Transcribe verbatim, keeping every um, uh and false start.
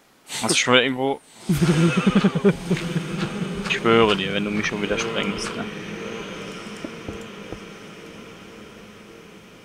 Hast du schon wieder irgendwo... Ich schwöre dir, wenn du mich schon wieder sprengst, ne?